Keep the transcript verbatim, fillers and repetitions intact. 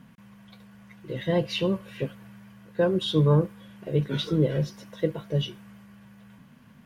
Les réactions furent comme souvent avec le cinéaste très partagées.